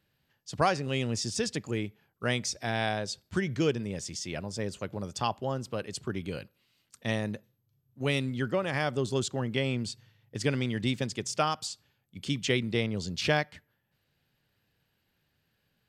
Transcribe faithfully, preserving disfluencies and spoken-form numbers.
surprisingly and statistically ranks as pretty good in the S E C. I don't say it's like one of the top ones, but it's pretty good. And when you're going to have those low-scoring games, it's going to mean your defense gets stops. You keep Jaden Daniels in check.